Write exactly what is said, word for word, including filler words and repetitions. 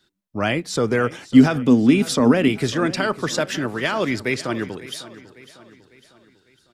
right? So there, you have beliefs already because your entire perception of reality is based on your beliefs.